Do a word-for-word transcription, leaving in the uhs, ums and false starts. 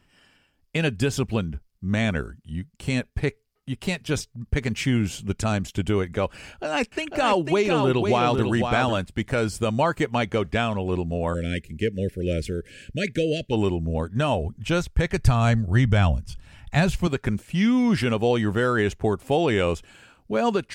in a disciplined manner. You can't pick. You can't just pick and choose the times to do it. Go, I think I'll I think wait I'll a little wait while a little to rebalance while. because the market might go down a little more and I can get more for less, or might go up a little more. No, just pick a time, rebalance. As for the confusion of all your various portfolios, well, the